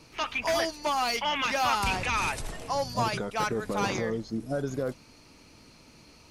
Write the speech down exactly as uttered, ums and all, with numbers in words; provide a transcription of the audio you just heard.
Fucking clip. Oh my god. Oh my god. fucking god. Oh my god, retire. I just got